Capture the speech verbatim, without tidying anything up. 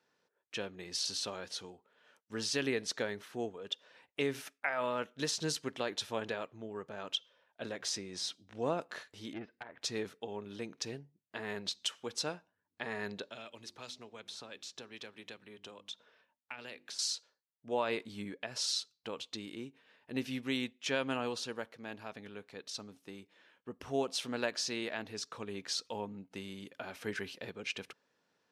Germany's societal resilience going forward. If our listeners would like to find out more about Alexei's work, he is active on LinkedIn and Twitter, and uh, on his personal website, w w w dot alex yus dot d e. And if you read German, I also recommend having a look at some of the reports from Alexei and his colleagues on the uh, Friedrich Ebert Stiftung.